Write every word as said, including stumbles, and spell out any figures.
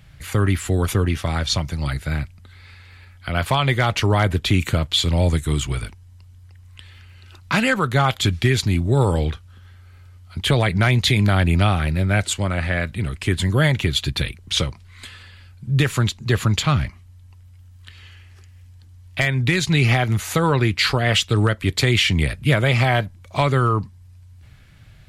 thirty-four, thirty-five, something like that. And I finally got to ride the teacups and all that goes with it. I never got to Disney World until like nineteen ninety-nine, and that's when I had, you know, kids and grandkids to take. So different different time. And Disney hadn't thoroughly trashed their reputation yet. Yeah, they had other